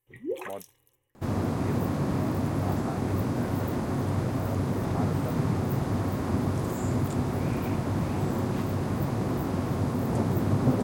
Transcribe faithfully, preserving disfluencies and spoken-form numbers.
बहुत